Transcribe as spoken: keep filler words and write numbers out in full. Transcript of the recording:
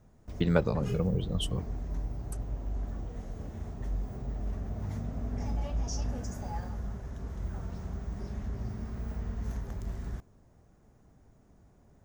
Bilmeden oynuyorum, o yüzden sonra.